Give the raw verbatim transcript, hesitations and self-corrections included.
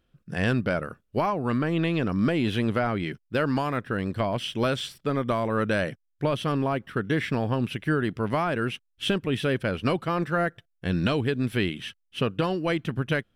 and better, while remaining an amazing value. Their monitoring costs less than a dollar a day. Plus, unlike traditional home security providers, SimpliSafe has no contract and no hidden fees. So don't wait to protect